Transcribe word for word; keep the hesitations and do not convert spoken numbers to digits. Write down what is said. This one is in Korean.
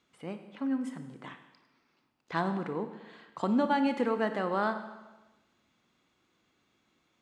의 형용사입니다. 다음으로 건너방에 들어가다와